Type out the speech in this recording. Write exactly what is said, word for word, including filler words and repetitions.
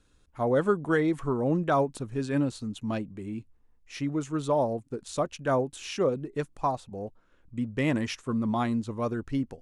However grave her own doubts of his innocence might be, she was resolved that such doubts should, if possible, be banished from the minds of other people.